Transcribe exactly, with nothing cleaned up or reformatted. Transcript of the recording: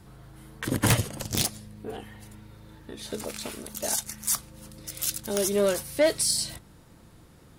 It should look something like that. I'll let you know that it fits.